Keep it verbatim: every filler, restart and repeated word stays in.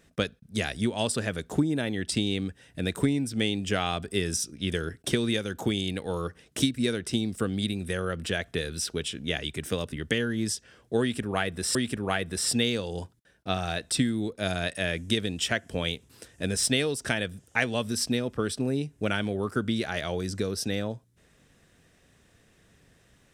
But yeah, you also have a queen on your team, and the queen's main job is either kill the other queen or keep the other team from meeting their objectives, which, yeah, you could fill up your berries, or you could ride the, or you could ride the snail uh, to uh, a given checkpoint. And the snail's kind of, I love the snail personally. When I'm a worker bee, I always go snail.